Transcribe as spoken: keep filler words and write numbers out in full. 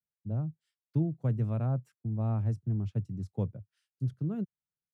Da? Tu cu adevărat, cumva, hai să spunem așa, te descoperi. Pentru că noi